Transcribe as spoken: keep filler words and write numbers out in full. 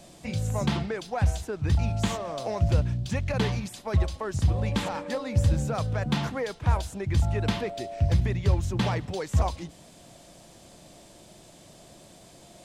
East from the Midwest to the East. Uh. On the dick of the East for your first release. Ha. Your lease is up at the crib house, niggas get evicted. And videos of white boys talking.